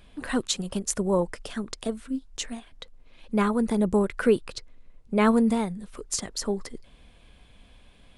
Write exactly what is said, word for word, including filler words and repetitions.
Crouching against the wall could count every tread. Now and then a board creaked. Now and then the footsteps halted.